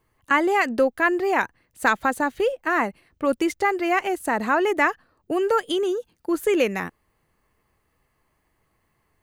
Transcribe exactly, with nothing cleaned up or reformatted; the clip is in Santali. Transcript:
ᱟᱞᱮᱭᱟᱜ ᱫᱳᱠᱟᱱ ᱨᱮᱭᱟᱜ ᱥᱟᱯᱷᱟᱼᱥᱟᱹᱯᱷᱤ ᱟᱨ ᱯᱨᱚᱛᱤᱥᱴᱷᱟᱱ ᱨᱮᱭᱟᱜ ᱮ ᱥᱟᱨᱦᱟᱣ ᱞᱮᱫᱟ ᱩᱱᱫᱚ ᱤᱧᱤᱧ ᱠᱩᱥᱤ ᱞᱮᱱᱟ ᱾